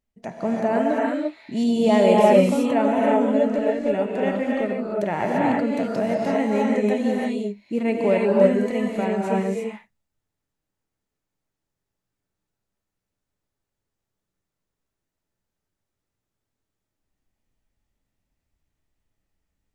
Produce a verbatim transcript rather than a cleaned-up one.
Estás contando y a ver si encontramos los números de los pelados para reencontrarnos y contar todas estas anécdotas y, y recuerdos de nuestra infancia.